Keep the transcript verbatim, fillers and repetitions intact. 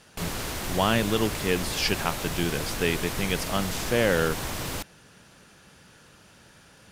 why little kids should have to do this. They, they think it's unfair